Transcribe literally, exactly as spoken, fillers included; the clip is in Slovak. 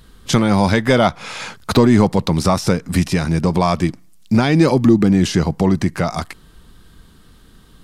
Hegera, ktorý ho potom zase vytiahne do vlády. Najneobľúbenejšieho politika, ak